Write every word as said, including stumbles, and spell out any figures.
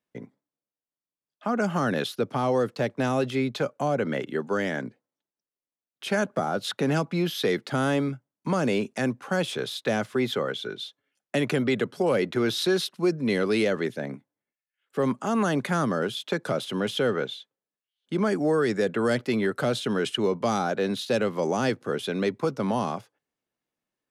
How to harness the power of technology to automate your brand. Chatbots can help you save time, money, and precious staff resources, and can be deployed to assist with nearly everything, from online commerce to customer service. You might worry that directing your customers to a bot instead of a live person may put them off,